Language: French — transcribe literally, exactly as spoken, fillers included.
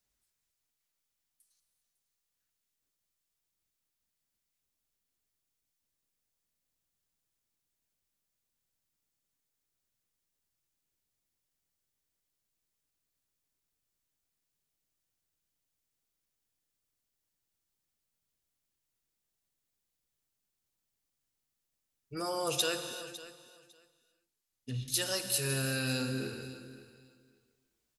Non, je dirais, je dirais que